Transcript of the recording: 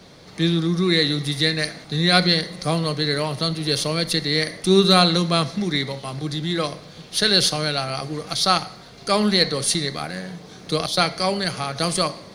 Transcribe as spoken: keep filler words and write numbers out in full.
ပြည်သူလူထုရဲ့ယုံကြည်ခြင်းနဲ့ဒီနေ့အပြင်ခေါင်းဆောင်ဖြစ်တဲ့တော့အောင်သူရဲ့ဆောင်ရွက်ချက်တွေရဲ့ကြိုးစားလုံပန်းမှုတွေပေါ်မှာမူတည်ပြီးတော့ဆက်လက်ဆောင်ရွက်လာတာအခုအစကောင်းလျက်တော့ရှိနေပါတယ်သူအစကောင်းတဲ့ဟာတောက်လျှောက်